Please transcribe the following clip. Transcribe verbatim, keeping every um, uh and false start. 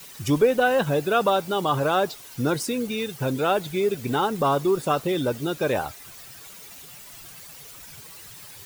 ઝુબેદાએ હૈદરાબાદના મહારાજ નરસિંગગીર ધનરાજગીર જ્ઞાન બહાદુર સાથે લગ્ન કર્યા.